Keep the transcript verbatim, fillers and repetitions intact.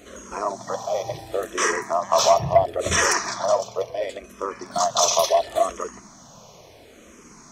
Now remaining thirty-eight Alpha one hundred. Now remaining thirty-nine Alpha one hundred.